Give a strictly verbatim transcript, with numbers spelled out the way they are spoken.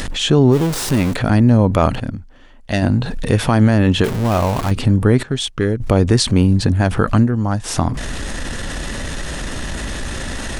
She'll little think I know about him, and, if I manage it well, I can break her spirit by this means and have her under my thumb.